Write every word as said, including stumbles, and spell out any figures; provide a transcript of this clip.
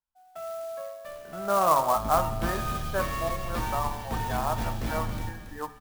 Não, às vezes é bom eu dar uma olhada para eu entender o